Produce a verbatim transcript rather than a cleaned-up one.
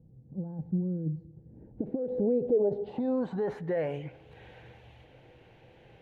Last words. The first week it was choose this day.